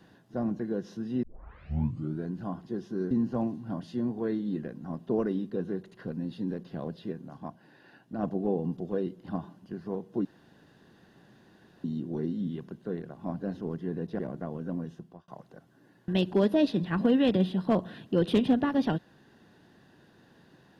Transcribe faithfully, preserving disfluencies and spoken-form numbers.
让这个实际人哈，就是轻松哈，心灰意冷哈，多了一个这个可能性的条件了哈。那不过我们不会哈，就是说不以为意也不对了哈。但是我觉得这样表达，我认为是不好的。美国在审查辉瑞的时候，有全程八个小时。